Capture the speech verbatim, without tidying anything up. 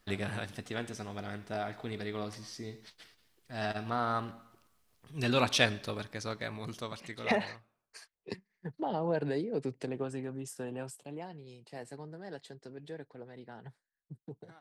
effettivamente sono veramente alcuni pericolosissimi, eh, ma nel loro accento, perché so che è molto particolare, no? Ma guarda, io tutte le cose che ho visto degli australiani, cioè, secondo me l'accento peggiore è quello americano.